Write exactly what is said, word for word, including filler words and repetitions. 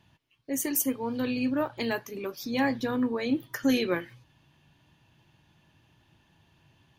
Es el segundo libro en la trilogía John Wayne Cleaver.